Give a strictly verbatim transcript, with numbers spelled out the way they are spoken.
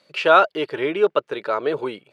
समीक्षा एक रेडियो पत्रिका में हुई।